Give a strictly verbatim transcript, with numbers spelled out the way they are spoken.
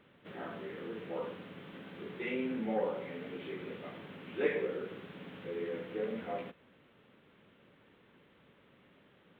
Company of report with Dean Moore in particular, they have given company.